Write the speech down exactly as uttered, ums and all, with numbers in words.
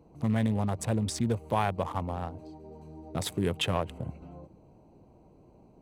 from anyone, I tell them, see the fire behind my eyes. That's free of charge, man.